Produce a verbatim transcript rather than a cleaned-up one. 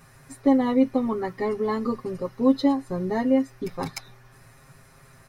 Visten hábito monacal blanco con capucha, sandalias y faja.